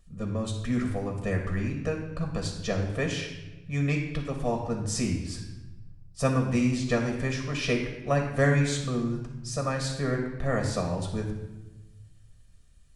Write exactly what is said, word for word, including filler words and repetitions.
the most beautiful of their breed, the compass jellyfish, unique to the Falkland Seas. Some of these jellyfish were shaped like very smooth, semi-spheric parasols with